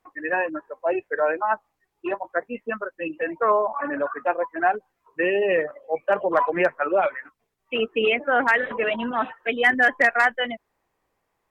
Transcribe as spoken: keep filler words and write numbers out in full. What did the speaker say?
general en nuestro país, pero además, digamos que aquí siempre se intentó en el hospital regional de optar por la comida saludable, ¿no? Sí, sí, eso es algo que venimos peleando hace rato en el